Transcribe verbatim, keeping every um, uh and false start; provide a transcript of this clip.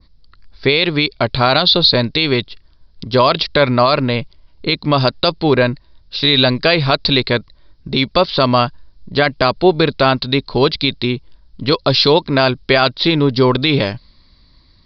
ਫਿਰ ਵੀ ਅਠਾਰਾਂ ਸੌ ਸੈਂਤੀ ਵਿੱਚ ਜਾਰਜ ਟਰਨੌਰ ਨੇ ਇੱਕ ਮਹੱਤਵਪੂਰਨ ਸ਼੍ਰੀਲੰਕਾਈ ਹੱਥ-ਲਿਖਤ ਦੀਪਵਮਸਾ ਜਾਂ ਟਾਪੂ ਬਿਰਤਾਂਤ ਦੀ ਖੋਜ ਕੀਤੀ ਜੋ ਅਸ਼ੋਕ ਨਾਲ ਪਿਆਦਸੀ ਨੂੰ ਜੋੜਦੀ ਹੈ।